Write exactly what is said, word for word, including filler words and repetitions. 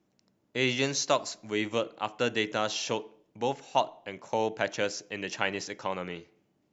Asian stocks wavered after data showed both hot and cold patches in the Chinese economy